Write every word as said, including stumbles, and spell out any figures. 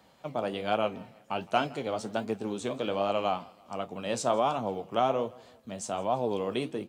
para llegar al, al tanque, que va a ser tanque de distribución, que le va a dar a la, a la comunidad de Sabana, Jobo Claro, Mesa Abajo, Dolorita y